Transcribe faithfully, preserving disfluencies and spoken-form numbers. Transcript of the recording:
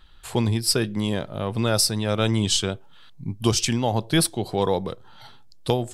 фунгіцидні внесення раніше до щільного тиску хвороби, то в